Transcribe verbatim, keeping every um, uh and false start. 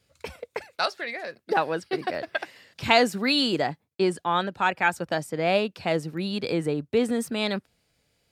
That was pretty good. That was pretty good. Kez Reed is on the podcast with us today. Kez Reed is a businessman and